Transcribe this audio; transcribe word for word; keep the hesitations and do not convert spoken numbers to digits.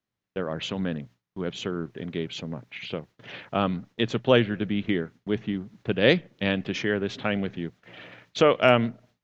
There are so many who have served and gave so much. So um, it's a pleasure to be here with you today and to share this time with you. So um,